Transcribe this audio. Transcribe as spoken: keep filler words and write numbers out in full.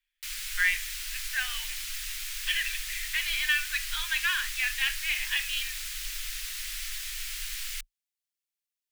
right? So, and, and I was like, oh my god, yeah, that's it. I mean,